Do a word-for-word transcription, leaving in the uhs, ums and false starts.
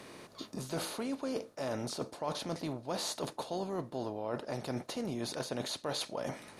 The freeway ends approximately west of Culver Boulevard and continues as an expressway.